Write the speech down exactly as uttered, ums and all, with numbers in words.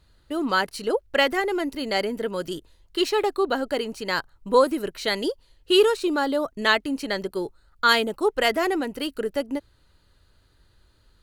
మార్చిలో ప్రధానమంత్రి నరేంద్ర మోదీ కిషడకు బహూకరించిన బోధి వృక్షాన్ని హిరోషిమాలో నాటించినందుకు ఆయనకు ప్రధానమంత్రి కృతజ్ఞ